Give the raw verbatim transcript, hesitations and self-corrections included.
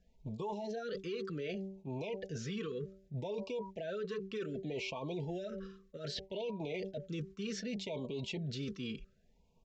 दो हज़ार एक में नेट जीरो दल के प्रायोजक के रूप में शामिल हुआ और स्प्रेग ने अपनी तीसरी चैंपियनशिप जीती।